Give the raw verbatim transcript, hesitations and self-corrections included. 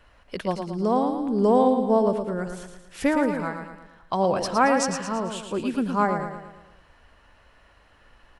It was a long, long wall of earth, very high, oh, as high as a house, or even higher.